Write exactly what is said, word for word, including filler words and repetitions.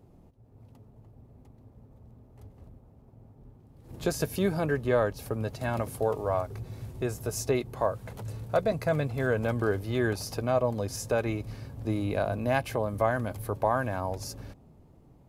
Just a few hundred yards from the town of Fort Rock is the state park. I've been coming here a number of years to not only study the uh, natural environment for barn owls,